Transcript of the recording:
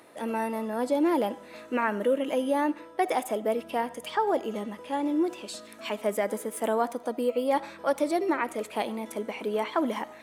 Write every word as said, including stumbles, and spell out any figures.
أماناً وجمالاً. مع مرور الأيام بدأت البركة تتحول إلى مكان مدهش، حيث زادت الثروات الطبيعية وتجمعت الكائنات البحرية حولها.